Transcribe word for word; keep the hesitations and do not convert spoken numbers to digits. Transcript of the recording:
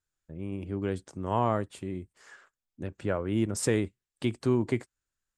em Rio Grande do Norte, né, Piauí, não sei. O que que tu, o que que